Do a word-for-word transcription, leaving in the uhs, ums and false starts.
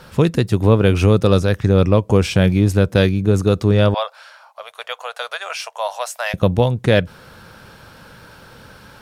Folytatjuk Vavreg Zsolttal, az Equilor lakossági üzletág igazgatójával, amikor gyakorlatilag nagyon sokan használják a bankkártyát.